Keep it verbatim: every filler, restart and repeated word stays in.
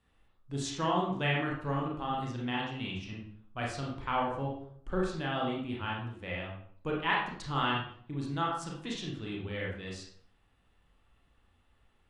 The strong glamour thrown upon his imagination by some powerful personality behind the veil, but at the time he was not sufficiently aware of this.